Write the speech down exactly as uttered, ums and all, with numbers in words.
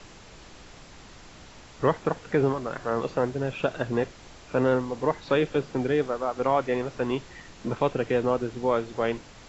رحت رحت كذا مرة، احنا اصلا عندنا الشقة هناك. فانا لما بروح صيف في اسكندرية بقى بقعد يعني مثلا ايه بفترة كده، بنقعد اسبوع اسبوعين.